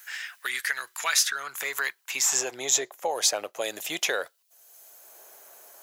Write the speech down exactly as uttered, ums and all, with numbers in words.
where you can request your own favorite pieces of music for Sound of Play in the future.